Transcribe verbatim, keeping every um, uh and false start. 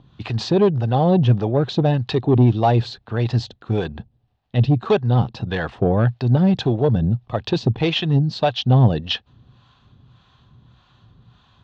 He considered the knowledge of the works of antiquity life's greatest good, and he could not, therefore, deny to woman participation in such knowledge.